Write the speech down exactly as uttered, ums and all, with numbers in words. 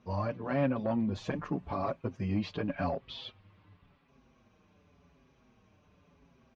The line ran along the central part of the Eastern Alps.